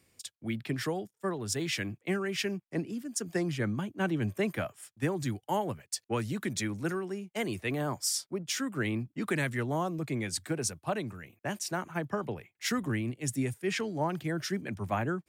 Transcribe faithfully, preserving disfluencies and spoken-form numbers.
weed control, fertilization, aeration, and even some things you might not even think of. They'll do all of it, while you can do literally anything else. With TruGreen, you can have your lawn looking as good as a putting green. That's not hyperbole. TruGreen is the official lawn care treatment provider